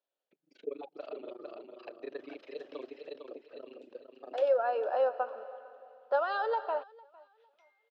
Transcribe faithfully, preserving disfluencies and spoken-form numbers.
يقول لك لا انا محدده دي في حته ودي في حته ودي في حته من ده. ايوه ايوه ايوه فاهمه. طب انا اقول لك على